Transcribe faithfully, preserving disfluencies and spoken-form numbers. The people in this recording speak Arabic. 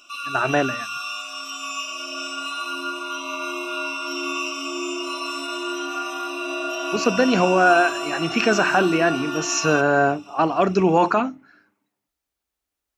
العماله يعني. بص صدقني هو يعني في كذا حل يعني، بس آه، على ارض الواقع